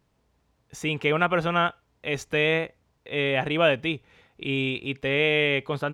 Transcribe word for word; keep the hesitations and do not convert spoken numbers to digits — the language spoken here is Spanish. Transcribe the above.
sin que una persona esté eh, arriba de ti y, y esté constantemente